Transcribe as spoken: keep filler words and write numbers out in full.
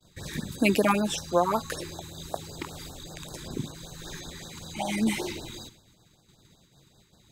then get on this rock and